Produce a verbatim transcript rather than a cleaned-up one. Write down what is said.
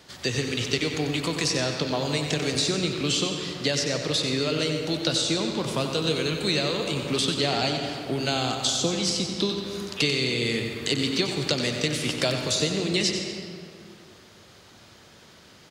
Desde el Ministerio Público que se ha tomado una intervención, incluso ya se ha procedido a la imputación por falta del deber del cuidado, incluso ya hay una solicitud que emitió justamente el fiscal José Núñez